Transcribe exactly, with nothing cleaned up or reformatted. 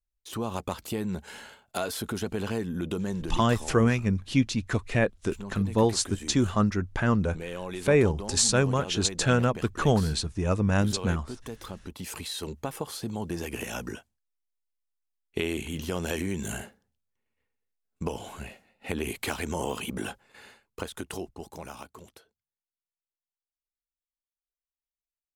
Pie-throwing and cutie coquette that convulsed the two hundred pounder failed to so much as turn up the corners of the other man's mouth. Et il y en a une. Bon, elle est carrément horrible, presque trop pour qu'on la raconte.